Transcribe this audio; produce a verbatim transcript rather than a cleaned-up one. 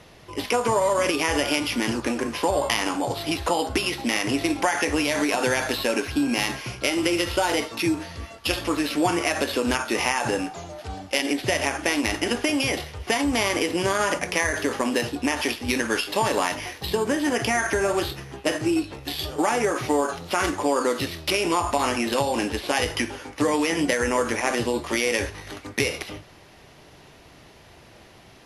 Skeletor already has a henchman who can control animals. He's called Beastman. He's in practically every other episode of He-Man, and they decided to, just for this one episode, not to have him, and instead have Fangman. And the thing is, Fangman is not a character from the Masters of the Universe toy line, so this is a character that was that the writer for Time Corridor just came up on his own and decided to throw in there in order to have his little creative bit.